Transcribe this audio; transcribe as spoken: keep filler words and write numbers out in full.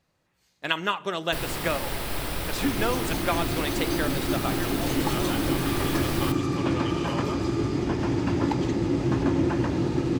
And I'm not going to let this go. Because who knows if God's going to take care of this stuff out here.